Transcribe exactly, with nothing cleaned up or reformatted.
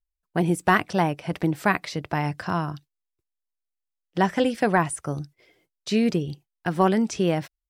when his back leg had been fractured by a car. Luckily for Rascal, Judy, a volunteer